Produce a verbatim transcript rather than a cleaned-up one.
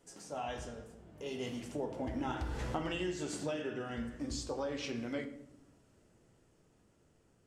Size of eight eighty-four point nine. I'm going to use this later during installation to make